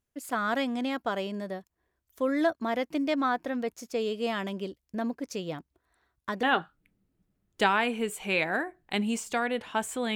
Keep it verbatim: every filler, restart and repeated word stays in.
സാറെങ്ങനെയാ പറയുന്നത്? ഫുള്ള് മരത്തിന്റെ മാത്രം വെച്ച് ചെയ്യുകയാണെങ്കിൽ നമുക്ക് ചെയ്യാം. അത് No, dye his hair, and he started hustling